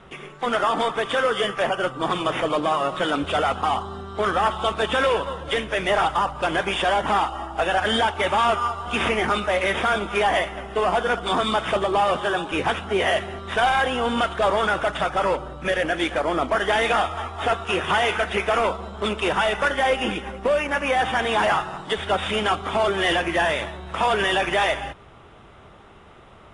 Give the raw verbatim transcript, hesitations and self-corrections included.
उन राहों पे चलो जिन पे हजरत मोहम्मद सल्लल्लाहु अलैहि वसल्लम चला था, उन रास्तों पे चलो जिन पे मेरा आपका नबी चला था। अगर अल्लाह के बाद किसी ने हम पे एहसान किया है तो हजरत मोहम्मद सल्लल्लाहु अलैहि वसल्लम की हस्ती है। सारी उम्मत का रोना इकट्ठा करो, मेरे नबी का रोना बढ़ जाएगा। सबकी हाय इकट्ठी करो, उनकी हाय बढ़ जाएगी। कोई नबी ऐसा नहीं आया जिसका सीना खौलने लग जाए, खौलने लग जाए।